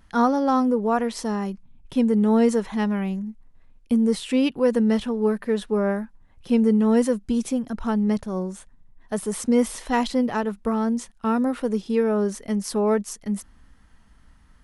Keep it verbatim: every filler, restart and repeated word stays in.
All along the waterside came the noise of hammering. In the street where the metal workers were came the noise of beating upon metals, as the smiths fashioned out of bronze armor for the heroes and swords and